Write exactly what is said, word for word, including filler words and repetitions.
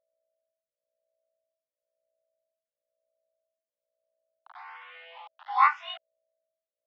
悔しい。